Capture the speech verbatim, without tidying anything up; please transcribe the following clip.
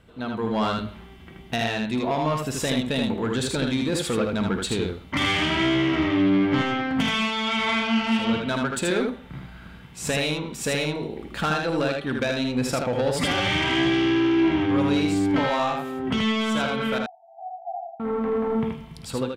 number one, and do almost the same thing, but we're just going to do this for lick number two. So lick number two, same, same kind of lick, you're bending this up a whole step, release, pull off, seven, five. So lick